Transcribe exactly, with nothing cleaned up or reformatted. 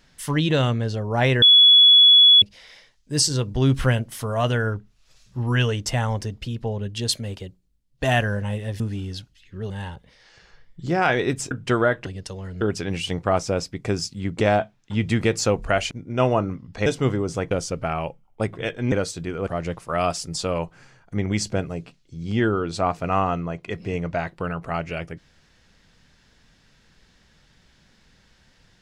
freedom as a writer. This is a blueprint for other really talented people to just make it better. And I, I movie is really that. Yeah, it's direct. I get to learn. It's an interesting process because you get you do get so precious. No one paid. This movie was like us about like it made us to do the project for us, and so I mean we spent like years off and on like it being a back burner project. Like